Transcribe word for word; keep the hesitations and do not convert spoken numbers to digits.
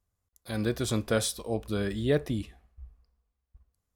En dit is een test op de Yeti.